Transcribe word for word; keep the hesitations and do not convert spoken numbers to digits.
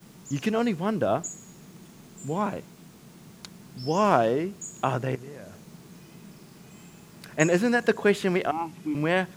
You can only wonder, why? Why are they there? And isn't that the question we ask when we're